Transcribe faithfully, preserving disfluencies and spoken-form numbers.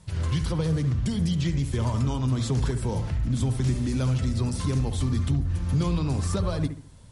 J'ai travaillé avec deux D J différents. Non, non, non, ils sont très forts. Ils nous ont fait des mélanges, des anciens morceaux, des tout. Non, non, non, ça va aller.